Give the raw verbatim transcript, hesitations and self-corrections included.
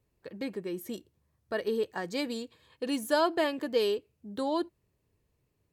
ਡਿੱਗ ਗਈ ਸੀ, ਪਰ ਇਹ ਅਜੇ ਵੀ ਰਿਜ਼ਰਵ ਬੈਂਕ ਦੇ ਦੋ